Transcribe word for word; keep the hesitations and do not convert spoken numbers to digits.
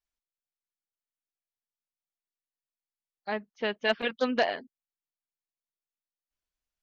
अच्छा अच्छा, फिर तुम द...